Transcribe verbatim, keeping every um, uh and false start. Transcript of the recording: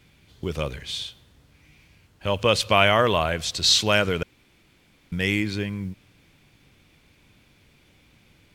with others. Help us by our lives to slather that amazing